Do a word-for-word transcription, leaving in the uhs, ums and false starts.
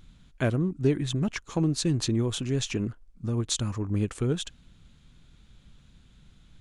Adam, there is much common sense in your suggestion, though it startled me at first.